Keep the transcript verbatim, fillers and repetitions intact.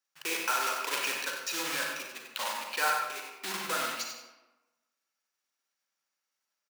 e alla progettazione architettonica e urbanistica.